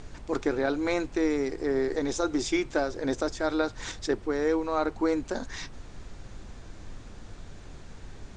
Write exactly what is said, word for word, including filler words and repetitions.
porque realmente eh, en estas visitas, en estas charlas, se puede uno dar cuenta